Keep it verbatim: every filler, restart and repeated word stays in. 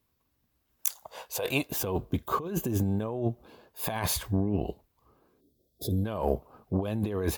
So, so because there's no fast rule to know when there is